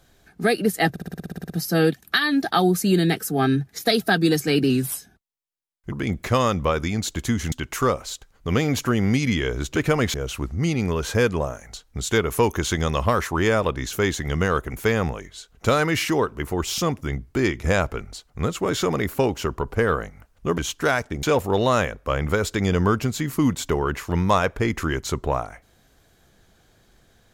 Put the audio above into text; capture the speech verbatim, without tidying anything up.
rate this episode, and I will see you in the next one. Stay fabulous, ladies. You're being conned by the institutions to trust. The mainstream media is becoming us with meaningless headlines instead of focusing on the harsh realities facing American families. Time is short before something big happens, and that's why so many folks are preparing. They're distracting, self-reliant by investing in emergency food storage from My Patriot Supply.